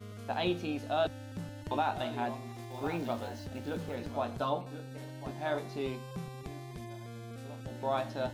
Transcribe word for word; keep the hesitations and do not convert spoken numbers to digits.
The eighties, early before that, they had Green Brothers. And if you look here, it's quite dull. Compare it to brighter